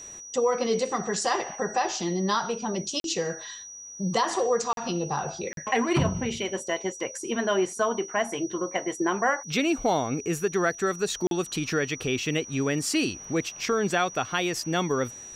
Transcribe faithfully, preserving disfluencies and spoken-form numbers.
to work in a different profession and not become a teacher. That's what we're talking about here. I really appreciate the statistics, even though it's so depressing to look at this number. Ginny Huang is the director of the School of Teacher Education at U N C, which churns out the highest number of